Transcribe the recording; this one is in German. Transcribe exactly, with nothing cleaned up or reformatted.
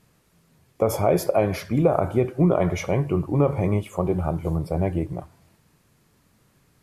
Das heißt, ein Spieler agiert uneingeschränkt und unabhängig von den Handlungen seiner Gegner.